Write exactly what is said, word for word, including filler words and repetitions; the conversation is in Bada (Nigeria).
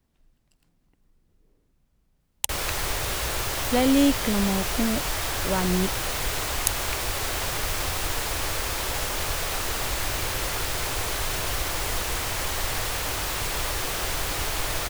Lalik lamouku wanit